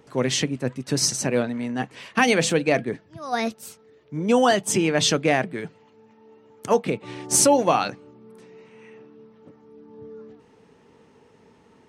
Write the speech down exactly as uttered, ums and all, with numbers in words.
Akkor is segített itt összeszerelni mindent. Hány éves vagy, Gergő? Nyolc. Nyolc éves a Gergő. Oké, okay. Szóval